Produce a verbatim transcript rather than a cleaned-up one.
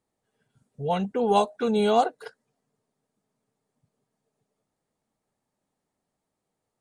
Want to walk to New York?